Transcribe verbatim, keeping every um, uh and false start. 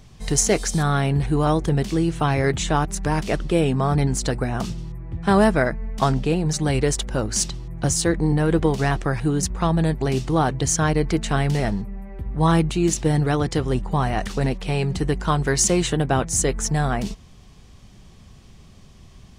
to six nine, who ultimately fired shots back at Game on Instagram. However, on Game's latest post, a certain notable rapper who's prominently blood decided to chime in. Y G's been relatively quiet when it came to the conversation about six nine.